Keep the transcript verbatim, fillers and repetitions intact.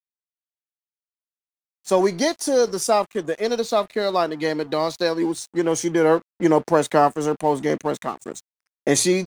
So we get to the South, the end of the South Carolina game, and Dawn Staley was, you know, she did her, you know, press conference, her post game press conference, and she